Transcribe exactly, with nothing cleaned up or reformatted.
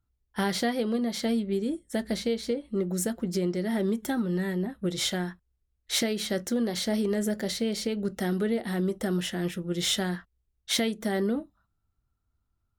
aha shaaha emwe na shaaha ibiri z'akasheeshe niguza kugyendera aha mita munaana buri shaaha. Shaaha ishatu na shaaha ina z'akasheeshe gutambure aha mita mushanju buri shaaha. Shaaha itaano